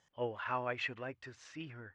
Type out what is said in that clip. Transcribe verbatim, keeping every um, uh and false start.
Oh, how I should like to see her.